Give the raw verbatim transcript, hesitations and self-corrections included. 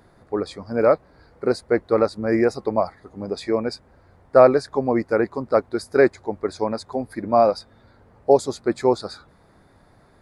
población general respecto a las medidas a tomar, recomendaciones tales como evitar el contacto estrecho con personas confirmadas o sospechosas